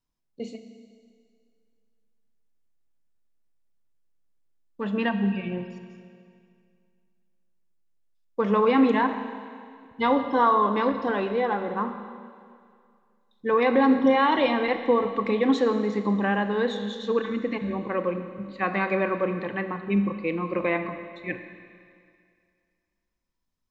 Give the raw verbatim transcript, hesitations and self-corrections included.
Sí, sí. Pues mira, pues, pues lo voy a mirar. Me ha gustado, me ha gustado la idea, la verdad. Lo voy a plantear y a ver, por, porque yo no sé dónde se comprará todo eso. Eso seguramente tenga que comprarlo por, in- o sea, tenga que verlo por internet más bien, porque no creo que hayan condiciones.